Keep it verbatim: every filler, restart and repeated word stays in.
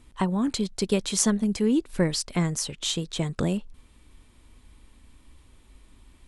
I wanted to get you something to eat first, answered she gently.